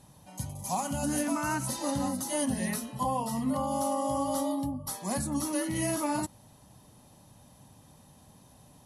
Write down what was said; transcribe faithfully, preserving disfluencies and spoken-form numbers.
Además puedo tener o no, pues usted lleva